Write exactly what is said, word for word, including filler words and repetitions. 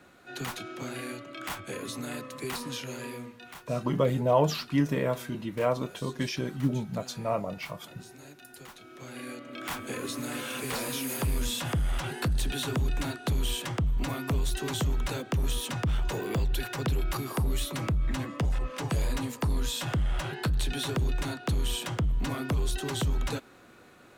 Darüber hinaus spielte er für diverse türkische Jugendnationalmannschaften.